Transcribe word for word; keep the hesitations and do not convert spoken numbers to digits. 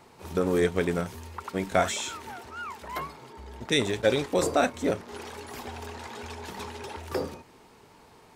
dando erro ali na, no encaixe. Entendi. Quero encostar aqui, ó.